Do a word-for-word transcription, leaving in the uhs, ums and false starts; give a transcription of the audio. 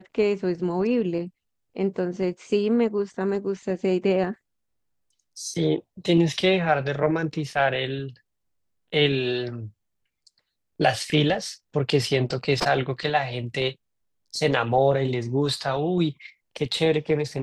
que eso es movible. Entonces, sí, me gusta, me gusta esa idea. Sí, tienes que dejar de romantizar el, el, las filas, porque siento que es algo que la gente se enamora y les gusta. Uy, qué chévere que me estén